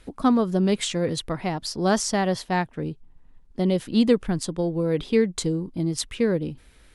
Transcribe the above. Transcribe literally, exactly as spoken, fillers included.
outcome of the mixture is perhaps less satisfactory than if either principle were adhered to in its purity.